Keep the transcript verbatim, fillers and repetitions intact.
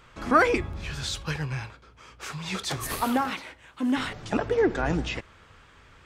Great! You're the Spider-Man from YouTube. I'm not. I'm not. Can I be your guy in the chair?